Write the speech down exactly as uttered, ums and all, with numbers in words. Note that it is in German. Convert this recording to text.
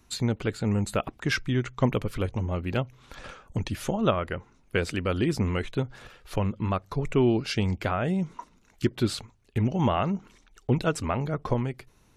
Cineplex in Münster abgespielt, kommt aber vielleicht nochmal wieder. Und die Vorlage, wer es lieber lesen möchte, von Makoto Shinkai gibt es im Roman und als Manga-Comic